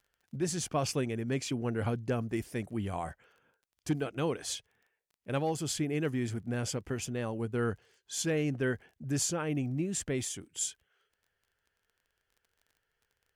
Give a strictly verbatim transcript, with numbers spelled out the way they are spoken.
This is puzzling, and it makes you wonder how dumb they think we are to not notice. And I've also seen interviews with NASA personnel where they're saying they're designing new spacesuits.